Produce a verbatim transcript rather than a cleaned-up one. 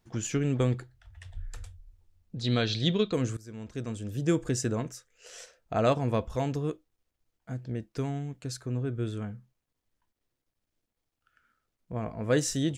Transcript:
Du coup, sur une banque d'images libres, comme je vous ai montré dans une vidéo précédente. Alors, on va prendre, admettons, qu'est-ce qu'on aurait besoin? Voilà, on va essayer